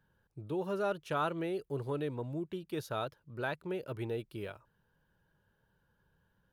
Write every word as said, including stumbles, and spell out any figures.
दो हज़ार चार में उन्होंने मम्मूटी के साथ ब्लैक में अभिनय किया।